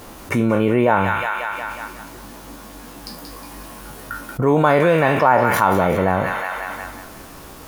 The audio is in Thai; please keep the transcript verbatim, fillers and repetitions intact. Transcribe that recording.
พิมพ์มานี้หรือยังรู้ไหมเรื่องนั้นกลายเป็นข่าวใหญ่ไปแล้ว